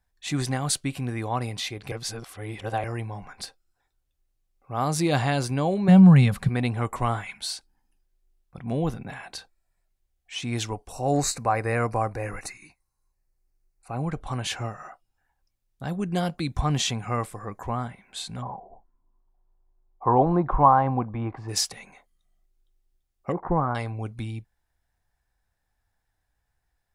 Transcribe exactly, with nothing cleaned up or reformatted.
She was now speaking to the audience she had given to the free at that very moment. Razia has no memory of committing her crimes, but more than that, she is repulsed by their barbarity. If I were to punish her, I would not be punishing her for her crimes, no. Her only crime would be existing. Her crime would be